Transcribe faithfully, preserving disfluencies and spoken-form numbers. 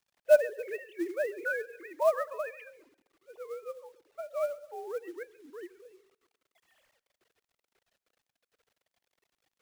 That is against me may known to be by revelation, as I have already written briefly.